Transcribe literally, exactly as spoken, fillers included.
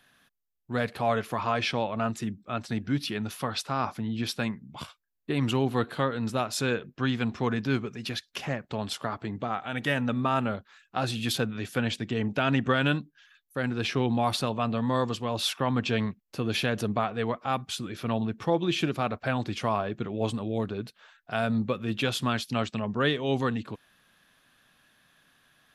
red carded for a high shot on Anthony, Anthony Boutia in the first half. And you just think, game's over, curtains, that's it, breathing pro they do. But they just kept on scrapping back. And again, the manner, as you just said, that they finished the game. Danny Brennan, friend of the show, Marcel van der Merwe as well, scrummaging till the sheds and back. They were absolutely phenomenal. They probably should have had a penalty try, but it wasn't awarded. Um, but they just managed to nudge the number eight over. Nico